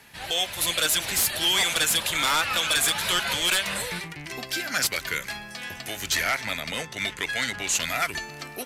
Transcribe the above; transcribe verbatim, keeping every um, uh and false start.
Poucos, um Brasil que exclui, um Brasil que mata, um Brasil que tortura. O que é mais bacana? O povo de arma na mão, como propõe o Bolsonaro? Ou